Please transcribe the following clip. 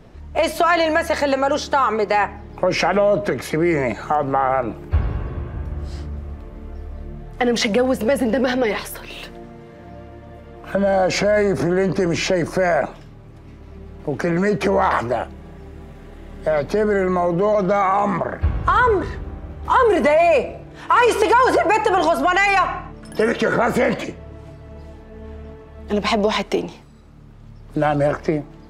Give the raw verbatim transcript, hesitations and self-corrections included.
ايه السؤال المسخ اللي ملوش طعم ده؟ خش على اوضتك سيبيني اقعد مع هنا. انا مش هتجوز مازن ده مهما يحصل. انا شايف اللي انت مش شايفاه، وكلمتي واحده، اعتبر الموضوع ده امر. امر؟ امر ده ايه؟ عايز تجوز البنت بالغصبانيه؟ تبكي خلاص انت. انا بحب واحد تاني. نعم يا اختي.